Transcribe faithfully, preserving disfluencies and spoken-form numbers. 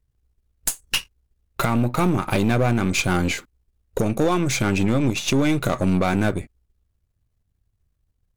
Kamukama aina abaana mushanju konka owa mushanju niwe mwishiki wenka omu baana be.